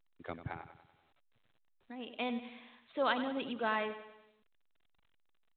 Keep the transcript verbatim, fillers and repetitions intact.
and come pass. Right. And so I know that you guys